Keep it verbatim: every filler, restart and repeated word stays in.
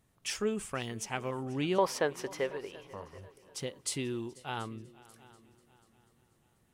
true friends have a real sensitivity mm-hmm. to, to um,